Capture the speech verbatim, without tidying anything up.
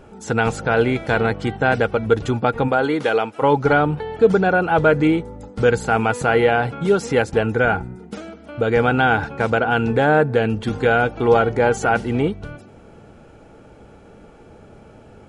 Senang sekali karena kita dapat berjumpa kembali dalam program Kebenaran Abadi bersama saya, Yosias Dandra. Bagaimana kabar Anda dan juga keluarga saat ini?